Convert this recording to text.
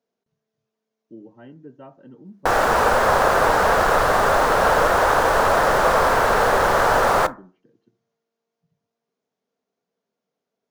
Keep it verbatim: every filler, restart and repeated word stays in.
Ohain besaß eine umfangreiche